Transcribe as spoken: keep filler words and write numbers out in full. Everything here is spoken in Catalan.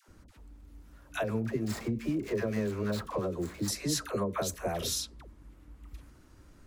En un principi era més una escola d'oficis que no pas d'arts.